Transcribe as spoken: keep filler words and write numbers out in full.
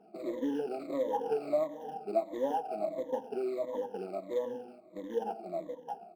de la ciudad, de la celebración del Día Nacional del Pan.